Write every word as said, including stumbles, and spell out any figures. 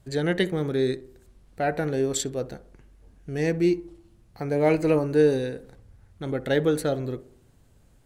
Genetic memory பேட்டர்னில் யோசித்து பார்த்தேன். மேபி அந்த காலத்தில் வந்து நம்ம ட்ரைபல்ஸாக இருந்திருக்